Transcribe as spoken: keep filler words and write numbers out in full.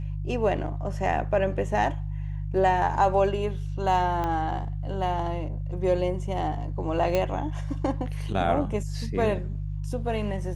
Y bueno, o sea, para empezar, la abolir la, la violencia como la guerra, ¿no? Claro, Que es sí. súper, súper innecesaria.